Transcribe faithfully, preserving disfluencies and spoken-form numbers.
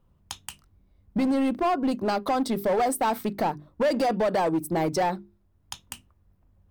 Benin Republic na country for West Africa wey get border wit Niger.